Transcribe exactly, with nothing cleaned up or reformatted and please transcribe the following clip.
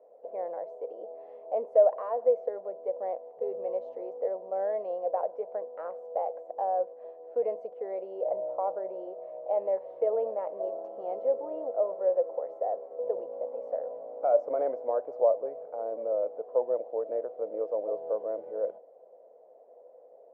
here in our city. And so as they serve with different food ministries, they're learning about different aspects of food insecurity and poverty, and they're filling that need tangibly over the course of the week that they serve. Uh, so my name is Marcus Watley. I'm uh, the program coordinator for the Meals on Wheels program here at